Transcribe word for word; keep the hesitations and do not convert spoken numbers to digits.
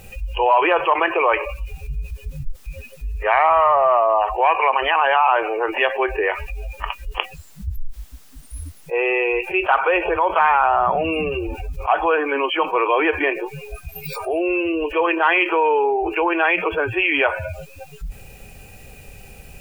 Todavía actualmente lo hay. Ya a las cuatro de la mañana ya se sentía fuerte ya. Eh, sí, tal vez se nota un algo de disminución, pero todavía es viento. Un llovinadito, un llovinadito sencillo.